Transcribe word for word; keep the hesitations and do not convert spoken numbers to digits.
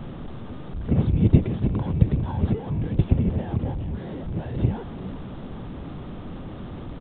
Das Meeting ist im Grunde genauso unnötig wie Werbung, weil wir